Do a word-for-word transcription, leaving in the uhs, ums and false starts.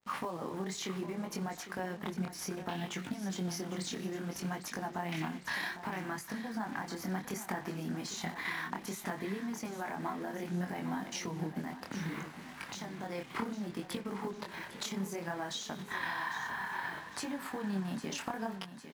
Хвала, вырысчылгебе математика предмет сене бана чукне, но же не се вырысчылгебе математика на парайман. Параймастын болсан, ажызым аттестат илеймеш. Аттестат илейме сен варамалла вредме кайма чулгубнет. Чанбаде пурниде тебургут чынзе галашын. Телефоне недеш, фаргал недеш.